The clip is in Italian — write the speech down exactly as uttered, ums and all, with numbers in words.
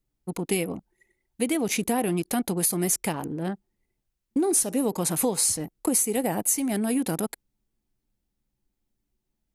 Lo potevo. Vedevo citare ogni tanto questo mezcal. Non sapevo cosa fosse. Questi ragazzi mi hanno aiutato a